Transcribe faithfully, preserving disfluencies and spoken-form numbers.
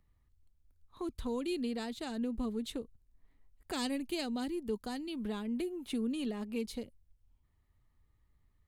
હું થોડી નિરાશા અનુભવું છું કારણ કે અમારી દુકાનની બ્રાન્ડિંગ જૂની લાગે છે.